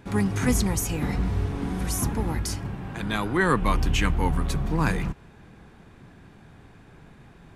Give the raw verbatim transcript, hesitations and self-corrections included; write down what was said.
Bring prisoners here. For sport. And now we're about to jump over to play.